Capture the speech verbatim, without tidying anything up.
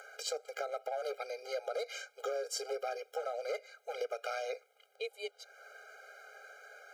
T-shirt निकाल्न पाउने भन्ने नियम भने गैर जिम्मेवारी पूर्ण हुने उनले बताए। If it